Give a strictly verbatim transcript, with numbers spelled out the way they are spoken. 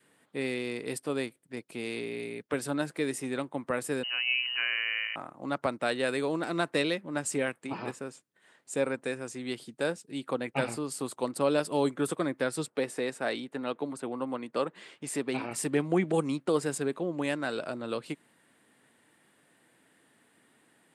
eh, esto de, de que personas que decidieron comprarse de una pantalla, digo, una, una tele, una C R T, Ajá. de esas C R Ts así viejitas, y conectar sus, sus consolas, o incluso conectar sus P Cs ahí, tenerlo como segundo monitor, y se ve, se ve muy bonito, o sea, se ve como muy anal- analógico.